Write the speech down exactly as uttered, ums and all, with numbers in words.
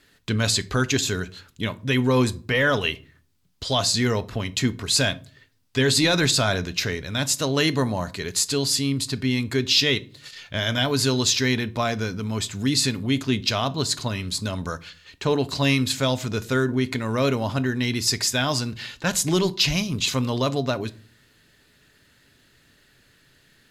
Domestic purchasers, you know, they rose barely plus zero point two percent. There's the other side of the trade, and that's the labor market. It still seems to be in good shape. And that was illustrated by the, the most recent weekly jobless claims number. Total claims fell for the third week in a row to one hundred eighty-six thousand. That's little change from the level that was